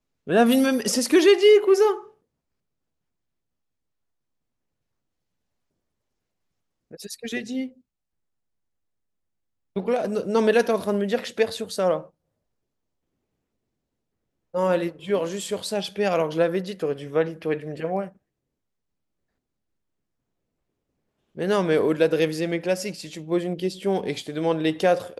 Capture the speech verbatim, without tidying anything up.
La vie de me- C'est ce que j'ai dit, cousin. C'est ce que j'ai dit. Donc là, non, non, mais là, tu es en train de me dire que je perds sur ça, là. Non, elle est dure, juste sur ça, je perds, alors que je l'avais dit, t'aurais dû valider, t'aurais dû me dire ouais. Mais non, mais au-delà de réviser mes classiques, si tu me poses une question et que je te demande les quatre